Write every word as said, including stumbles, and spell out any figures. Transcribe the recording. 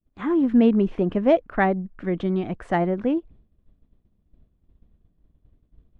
"Now you've made me think of it," cried Virginia excitedly.